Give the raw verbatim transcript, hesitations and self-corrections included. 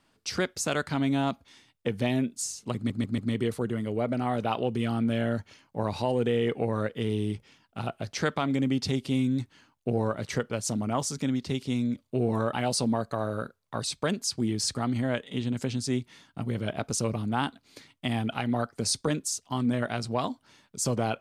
trips that are coming up, events, like maybe if we're doing a webinar, that will be on there, or a holiday, or a, uh, a trip I'm going to be taking, or a trip that someone else is going to be taking. Or I also mark our, our sprints. We use Scrum here at Asian Efficiency. Uh, we have an episode on that. And I mark the sprints on there as well, so that